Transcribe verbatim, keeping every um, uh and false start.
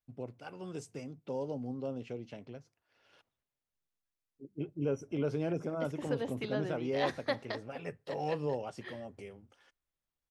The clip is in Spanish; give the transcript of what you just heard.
importar dónde estén, todo mundo anda en short y chanclas. Y, y los, y los señores que andan Es así que es como un con su estilo de camisa vida. abierta, con que les vale todo, así como que